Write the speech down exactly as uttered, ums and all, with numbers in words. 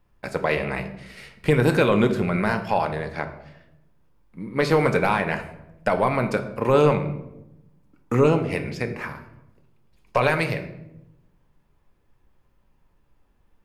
อาจจะไปยังไงเพียงแต่ถ้าเกิดเรานึกถึงมันมากพอเนี่ยนะครับไม่ใช่ว่ามันจะได้นะแต่ว่ามันจะเริ่มเริ่มเห็นเส้นทางตอนแรกไม่เห็น